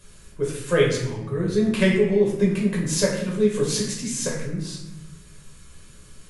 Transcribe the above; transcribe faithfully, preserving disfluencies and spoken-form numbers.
with phrasemongers incapable of thinking consecutively for sixty seconds.